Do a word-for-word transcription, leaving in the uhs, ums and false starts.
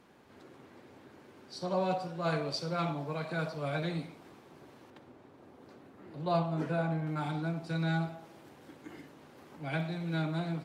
صلوات الله وسلامه وبركاته عليه. اللهم انفعنا بما علمتنا وعلمنا ما ينفعنا